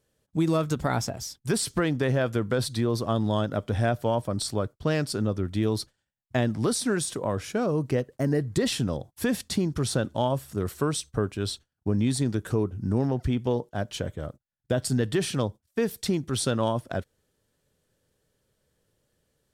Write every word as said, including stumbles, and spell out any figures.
We love the process. This spring, they have their best deals online, up to half off on select plants and other deals. And listeners to our show get an additional fifteen percent off their first purchase when using the code NORMALPEOPLE at checkout. That's an additional fifteen percent off at